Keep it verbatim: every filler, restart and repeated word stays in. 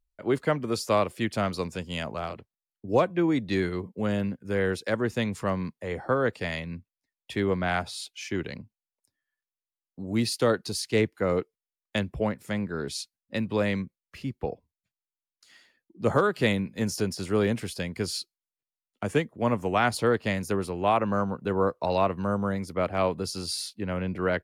We've come to this thought a few times on Thinking Out Loud. What do we do when there's everything from a hurricane to a mass shooting? We start to scapegoat and point fingers and blame people. The hurricane instance is really interesting because I think one of the last hurricanes, there was a lot of murmur. There were a lot of murmurings about how this is, you know, an indirect